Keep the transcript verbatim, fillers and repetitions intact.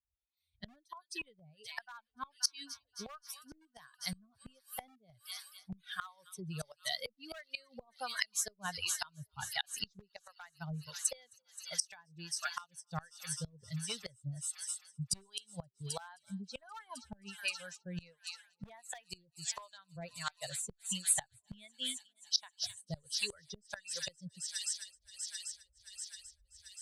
And I'm going to talk to you today about how to work through that and not be offended and how to deal with it. If you are new, welcome. I'm so glad that you found this podcast. Each week I provide valuable tips and strategies for how to start and build a new business doing what you love. And did you know I have party favors for you? Yes, I do. If you scroll down right now, I've got a sixteen-step handy checklist that if you are just starting your business,